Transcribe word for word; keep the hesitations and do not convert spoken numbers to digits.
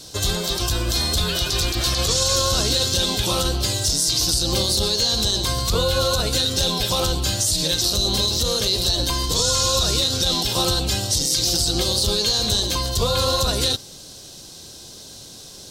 روح يدم قرن سيسي تسنوز ودمن روح يدم قرن سكرت خدم الضريبان روح يدم قرن سيسي تسنوز ودمن روح